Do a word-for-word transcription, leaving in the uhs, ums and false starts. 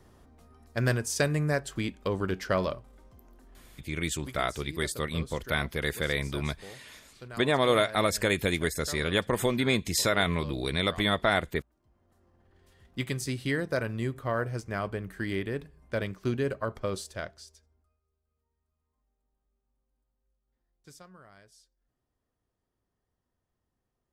And then it's sending that tweet over to Trello. Il risultato di questo importante referendum. Veniamo allora alla scaletta di questa sera. Gli approfondimenti saranno due. Nella prima parte you can see here that a new card has now been created that included our post text. To summarize,